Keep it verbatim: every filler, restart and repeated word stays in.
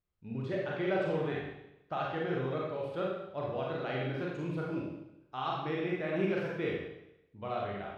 مجھے اکیلا چھوڑ دیں تاکہ میں رولر کوسٹر اور واٹر رائیڈ میں سے چن سکوں۔ آپ میرے لیے طے نہیں کر سکتے۔ بڑا بیٹا